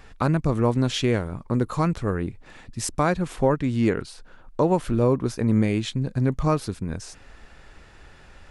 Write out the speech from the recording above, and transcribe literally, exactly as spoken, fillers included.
Anna Pavlovna Scherer, on the contrary, despite her forty years, overflowed with animation and impulsiveness.